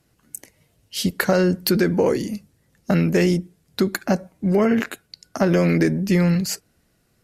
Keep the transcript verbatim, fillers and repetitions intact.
He called to the boy, and they took a walk along the dunes.